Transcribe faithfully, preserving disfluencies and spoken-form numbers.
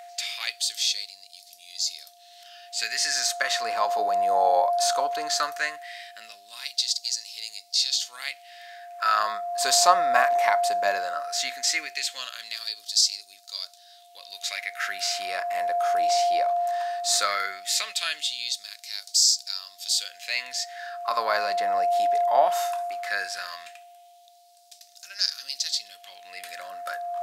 types of shading that you can use here. So this is especially helpful when you're sculpting something and the light just isn't hitting it just right. Um, so some matte caps are better than others. So you can see with this one, I'm now able to see that we've got what looks like a crease here and a crease here. So sometimes you use matte caps um, for certain things. Otherwise, I generally keep it off because, um, I don't know, I mean, it's actually no problem leaving it on, but